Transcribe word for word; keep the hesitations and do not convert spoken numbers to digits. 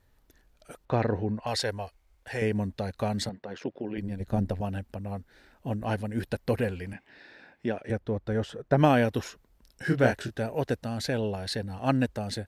karhun asema heimon tai kansan tai sukulinjani kantavanhempana on, on aivan yhtä todellinen. Ja, ja tuota, jos tämä ajatus hyväksytään, otetaan sellaisena, annetaan se